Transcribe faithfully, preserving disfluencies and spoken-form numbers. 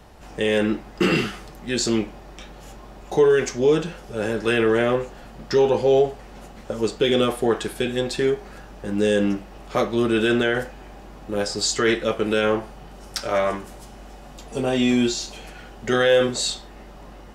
and used some quarter inch wood that I had laying around, drilled a hole that was big enough for it to fit into, and then hot glued it in there nice and straight up and down. Um, then I used Durams